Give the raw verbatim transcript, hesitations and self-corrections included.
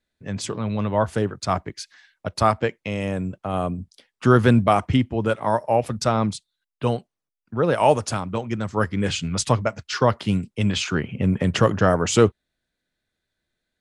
and certainly one of our favorite topics, a topic and um, driven by people that are oftentimes don't really all the time, don't get enough recognition. Let's talk about the trucking industry and, and truck drivers. So